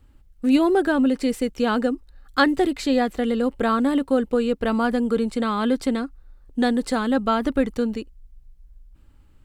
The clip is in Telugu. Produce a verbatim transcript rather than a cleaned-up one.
వ్యోమగాములు చేసే త్యాగం, అంతరిక్ష యాత్రలలో ప్రాణాలు కోల్పోయే ప్రమాదం గురించిన ఆలోచన నన్ను చాలా బాధపెడుతుంది.